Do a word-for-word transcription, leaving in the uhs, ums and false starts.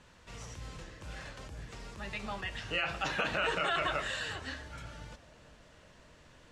My big moment. Yeah.